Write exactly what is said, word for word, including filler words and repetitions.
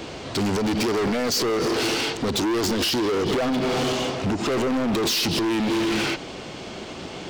të një vendi tjetër nesër në tryezën e Këshillit Evropian, duke vënë në Shqipërinë